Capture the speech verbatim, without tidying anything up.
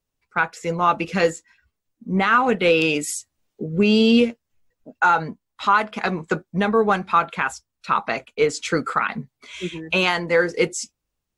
practicing law, because nowadays we, um, podcast, um, the number one podcast topic is true crime. Mm-hmm. And there's, it's